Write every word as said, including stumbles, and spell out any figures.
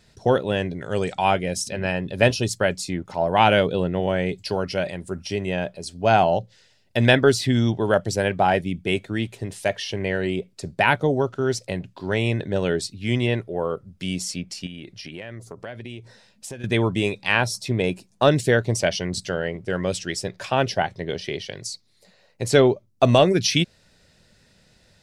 Portland in early August, and then eventually spread to Colorado, Illinois, Georgia, and Virginia as well. And members who were represented by the Bakery, Confectionery, Tobacco Workers, and Grain Millers Union, or B C T G M for brevity, said that they were being asked to make unfair concessions during their most recent contract negotiations. And so among the chief